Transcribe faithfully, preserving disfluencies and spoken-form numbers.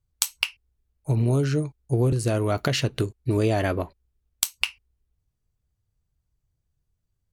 Omwojo ow'oruzaarwa rwakashatu niwe yarabaho.